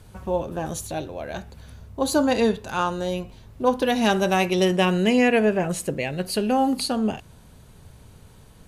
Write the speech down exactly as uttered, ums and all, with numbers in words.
på vänstra låret. Och så med utandning låter du händerna glida ner över vänsterbenet så långt som möjligt.